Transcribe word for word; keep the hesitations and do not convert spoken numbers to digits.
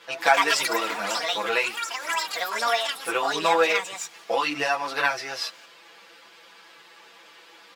alcaldes y gobernadores por ley. Pero uno ve, pero uno ve, hoy le damos gracias